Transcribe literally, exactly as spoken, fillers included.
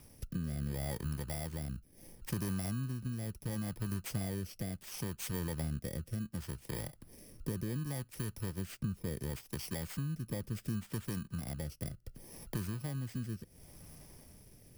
Manuel in Gewahrsam. Zu dem Mann liegen laut Kölner Polizei staatsschutzrelevante Erkenntnisse vor. Der Dom bleibt für Touristen vorerst geschlossen, die Gottesdienste finden aber statt. Besucher müssen sich